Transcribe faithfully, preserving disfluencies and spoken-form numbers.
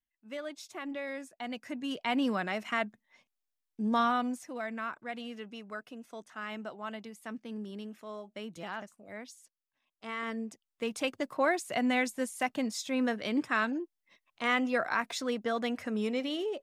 village tenders, and it could be anyone. I've had moms who are not ready to be working full time but want to do something meaningful. They take yes. the course and they take the course and there's this second stream of income and you're actually building community